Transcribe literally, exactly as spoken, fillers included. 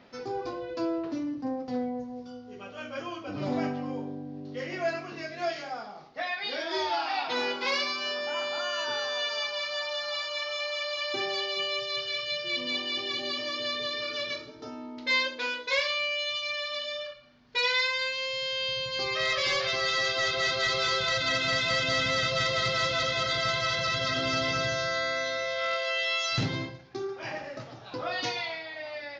Y para todo el Perú, y para todos los ganchos. ¡Que viva la música criolla! ¡Que viva!